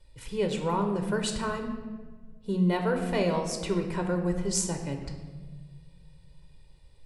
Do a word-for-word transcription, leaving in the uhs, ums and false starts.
If he is wrong the first time, he never fails to recover with his second.